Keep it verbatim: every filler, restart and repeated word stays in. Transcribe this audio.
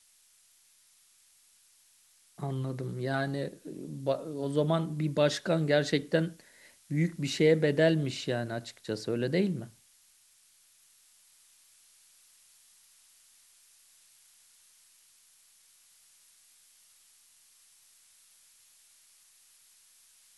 Anladım. Yani ba- o zaman bir başkan gerçekten büyük bir şeye bedelmiş yani, açıkçası öyle değil mi?